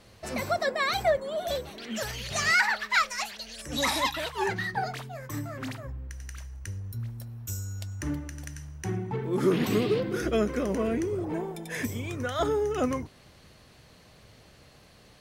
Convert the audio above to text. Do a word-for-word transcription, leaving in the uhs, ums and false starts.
したことないのに。いや、話してみて。あ、かわいいな。いいな、あの。